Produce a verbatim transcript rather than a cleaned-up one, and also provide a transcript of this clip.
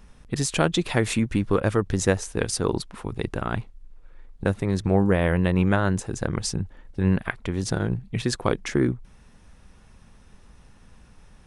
It is tragic how few people ever possess their souls before they die. Nothing is more rare in any man, says Emerson, than an act of his own. It is quite true.